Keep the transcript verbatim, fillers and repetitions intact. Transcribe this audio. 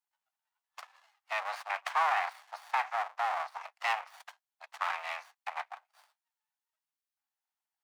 He was notorious for several wars against the Chinese immigrants.